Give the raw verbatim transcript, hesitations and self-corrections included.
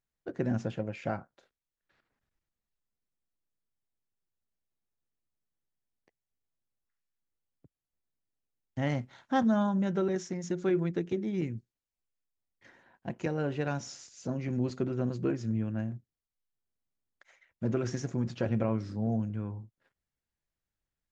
A criança achava chato. É. Ah, não, minha adolescência foi muito aquele, aquela geração de música dos anos dois mil, né? Minha adolescência foi muito Charlie Brown júnior